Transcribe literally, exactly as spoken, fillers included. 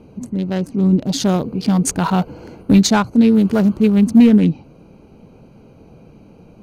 Ní bheith lún a seo go cheann scatha. Bhain seachtaí, bhain pleithantí, bhain míanaí.